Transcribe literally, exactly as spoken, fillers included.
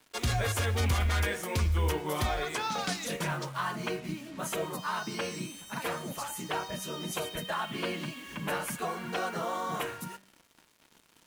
Essere umana ne sono tu guai. Cercano alibi, ma sono abili a camuffarsi da persone insospettabili. Nascondono